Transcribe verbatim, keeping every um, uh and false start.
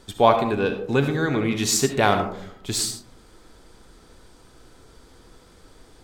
just walk into the living room and we just sit down, just